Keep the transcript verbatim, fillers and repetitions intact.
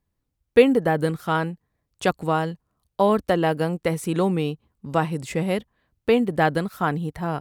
پنڈ دادن خان چکوال اور تلہ گنگ تحصیلوں میں واحد شہر پنڈ دادن خان ہی تھا ۔